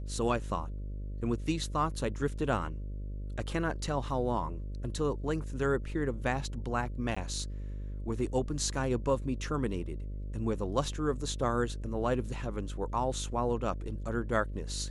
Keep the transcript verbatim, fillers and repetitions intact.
So I thought, and with these thoughts I drifted on. I cannot tell how long, until at length there appeared a vast black mass, where the open sky above me terminated, and where the luster of the stars and the light of the heavens were all swallowed up in utter darkness.